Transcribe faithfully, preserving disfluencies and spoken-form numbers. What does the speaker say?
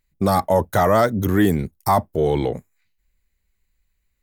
na ọkara green apụlụ.